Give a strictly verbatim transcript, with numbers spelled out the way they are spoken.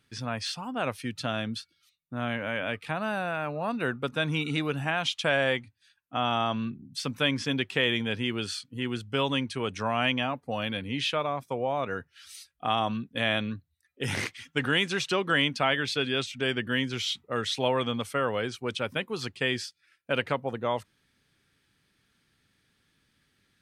And I saw that a few times. And I, I, I kind of wondered, but then he, he would hashtag um, some things indicating that he was he was building to a drying out point, and he shut off the water. Um, and the greens are still green. Tiger said yesterday the greens are are slower than the fairways, which I think was the case at a couple of the golf